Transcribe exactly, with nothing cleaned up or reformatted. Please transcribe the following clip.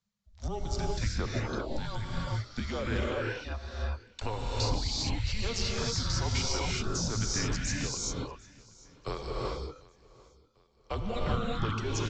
Romans didn't take that long. They got it. Um, so he has a consumption that within seven days he's done. Uh, I wonder, like, as a